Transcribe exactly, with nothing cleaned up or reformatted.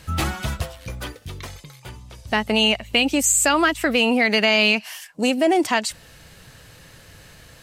Bethany, thank you so much for being here today. We've been in touch